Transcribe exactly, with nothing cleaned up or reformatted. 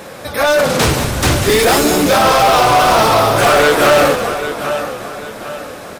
तिरंगा घर घर